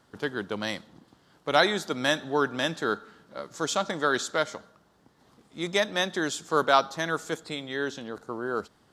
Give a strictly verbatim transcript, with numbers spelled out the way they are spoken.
particular domain. But I use the men word mentor uh, for something very special. You get mentors for about ten or fifteen years in your career.